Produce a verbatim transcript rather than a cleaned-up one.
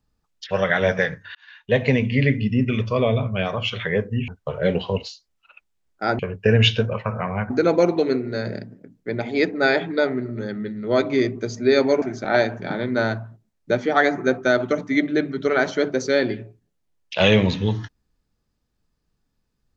اتفرج عليها تاني. لكن الجيل الجديد اللي طالع لا، ما يعرفش الحاجات دي، فرقاله خالص. فبالتالي مش هتبقى فارقه معاك. عندنا برضو من من ناحيتنا احنا من من وجه التسلية برضو ساعات يعني ان ده في حاجة، ده انت بتروح تجيب لب بتقول انا عايز شوية تسالي. ايوه مظبوط.